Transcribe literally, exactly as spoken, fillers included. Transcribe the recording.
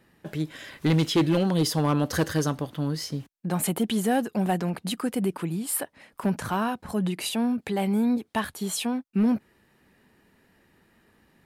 Et puis les métiers de l'ombre, ils sont vraiment très très importants aussi. Dans cet épisode, on va donc du côté des coulisses, contrat, production, planning, partition, montage.